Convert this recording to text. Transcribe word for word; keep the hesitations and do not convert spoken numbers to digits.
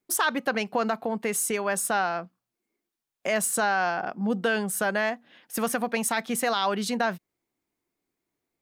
sabe também quando aconteceu essa, essa mudança, né? Se você for pensar que, sei lá, a origem da